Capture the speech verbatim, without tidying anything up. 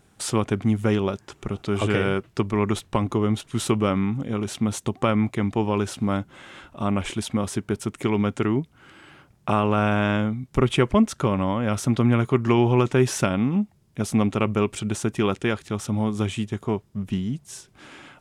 svatební vejlet, protože okay. to bylo dost punkovým způsobem. Jeli jsme stopem, kempovali jsme a našli jsme asi pět set kilometrů. Ale proč Japonsko, no? Já jsem to měl jako dlouholetý sen. Já jsem tam teda byl před deseti lety a chtěl jsem ho zažít jako víc.